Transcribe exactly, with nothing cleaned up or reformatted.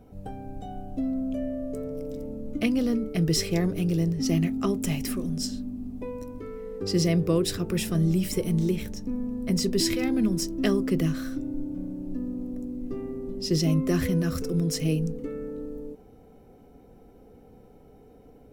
Engelen en beschermengelen zijn er altijd voor ons. Ze zijn boodschappers van liefde en licht en ze beschermen ons elke dag. Ze zijn dag en nacht om ons heen.